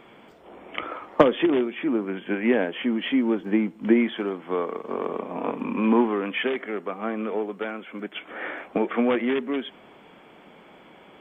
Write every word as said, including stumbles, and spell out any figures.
Oh, Sheila, Sheila was just, yeah, she she was the the sort of uh, mover and shaker behind all the bands from which, well, from what year, Bruce?